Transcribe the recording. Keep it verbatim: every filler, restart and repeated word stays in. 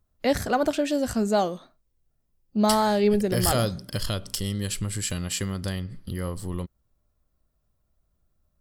איך, למה אתה חושב שזה חזר? מה הרים את זה למעלה? אחד, אחד, כי אם יש משהו שאנשים עדיין יאהבו לו.